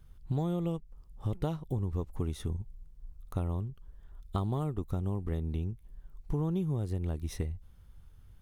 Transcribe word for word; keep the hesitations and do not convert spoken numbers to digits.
মই অলপ হতাশ অনুভৱ কৰিছোঁ কাৰণ আমাৰ দোকানৰ ব্ৰেণ্ডিং পুৰণি হোৱা যেন লাগিছে।